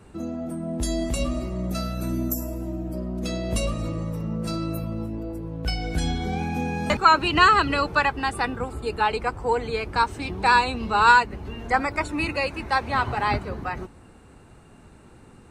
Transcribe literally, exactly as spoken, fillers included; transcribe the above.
देखो अभी ना हमने ऊपर अपना सनरूफ ये गाड़ी का खोल लिया काफी टाइम बाद। जब मैं कश्मीर गई थी तब यहाँ पर आए थे ऊपर।